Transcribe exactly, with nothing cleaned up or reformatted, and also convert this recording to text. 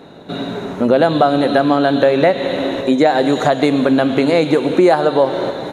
Kalau bang ni tamang lan toilet, ijak aju khadim pendamping eh jok rupiah lah boh.